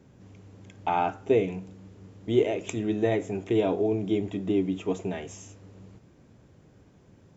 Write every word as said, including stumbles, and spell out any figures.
I think we actually relaxed and play our own game today which was nice